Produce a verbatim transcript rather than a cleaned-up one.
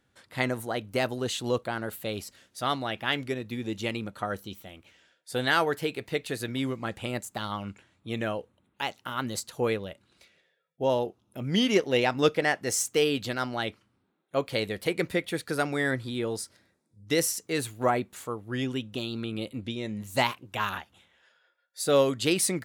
kind of like devilish look on her face. So I'm like, I'm going to do the Jenny McCarthy thing. So now we're taking pictures of me with my pants down, you know, at, on this toilet. Well, immediately I'm looking at this stage and I'm like, okay, they're taking pictures because I'm wearing heels. This is ripe for really gaming it and being that guy. So Jason